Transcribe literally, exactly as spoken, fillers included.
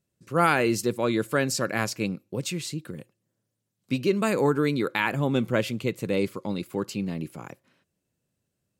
surprised if all your friends start asking, what's your secret? Begin by ordering your at-home impression kit today for only fourteen ninety-five dollars.